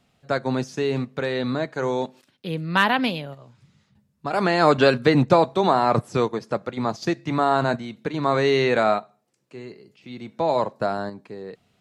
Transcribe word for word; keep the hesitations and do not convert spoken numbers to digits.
Come sempre Macro e Marameo. Marameo, oggi è il ventotto marzo, questa prima settimana di primavera che ci riporta anche